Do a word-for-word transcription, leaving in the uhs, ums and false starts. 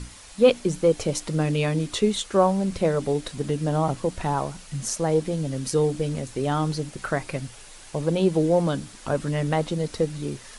Yet is their testimony only too strong and terrible to the demoniacal power, enslaving and absorbing as the arms of the kraken, of an evil woman over an imaginative youth.